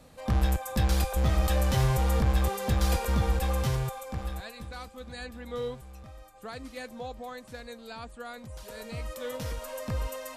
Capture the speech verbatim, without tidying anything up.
And he starts with an entry move. Trying to get more points than in the last runs. Uh, next loop.